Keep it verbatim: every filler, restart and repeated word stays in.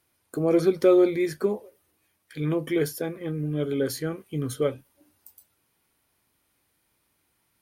Como resultado el disco el núcleo están en una relación inusual.